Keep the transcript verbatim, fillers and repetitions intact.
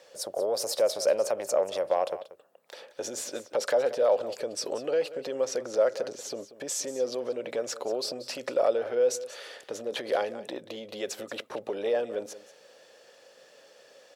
so groß, dass sich da was ändert, habe ich jetzt auch nicht erwartet. Das ist, Pascal hat ja auch nicht ganz unrecht mit dem, was er gesagt hat. Es ist so ein bisschen ja so, wenn du die ganz großen Titel alle hörst, das sind natürlich einen, die, die jetzt wirklich populären, wenn es